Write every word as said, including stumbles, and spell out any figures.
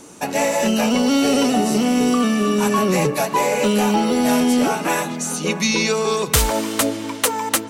C B O